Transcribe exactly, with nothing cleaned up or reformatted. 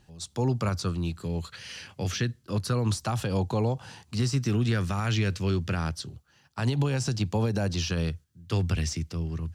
o spolupracovníkoch, o, všet, o celom stave okolo, kde si tí ľudia vážia tvoju prácu. A neboja sa ti povedať, že dobre si to urobil.